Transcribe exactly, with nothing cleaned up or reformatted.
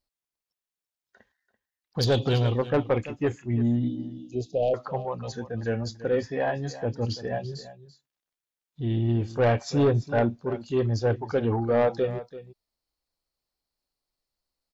Pues al primer Rock al Parque que fui, yo estaba como, no sé, tendría unos trece años, catorce años, y fue accidental porque en esa época yo jugaba tenis